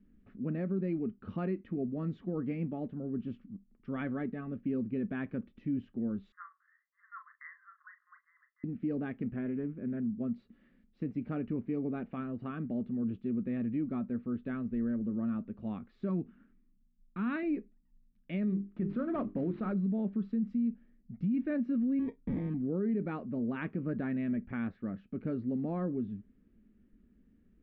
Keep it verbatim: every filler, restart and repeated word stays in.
whenever they would cut it to a one-score game, Baltimore would just drive right down the field, get it back up to two scores. Didn't feel that competitive, and then once since he cut it to a field goal that final time, Baltimore just did what they had to do, got their first downs, they were able to run out the clock. So I am concerned about both sides of the ball for Cincy. Defensively, I'm worried about the lack of a dynamic pass rush because Lamar was